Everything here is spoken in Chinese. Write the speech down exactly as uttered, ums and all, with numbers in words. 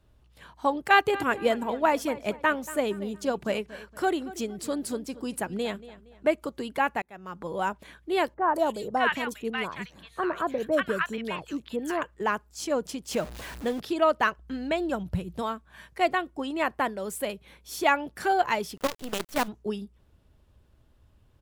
逢甲得团远红外线会当洗面照皮，可能仅剩剩这几十领，要搁追加大概嘛无啊。你若教了袂歹，看紧来，啊嘛啊袂买着紧来，伊斤仔六尺七尺，两 K G 重，毋免用皮单，佮会当规领等落洗。上可爱是讲伊袂占位。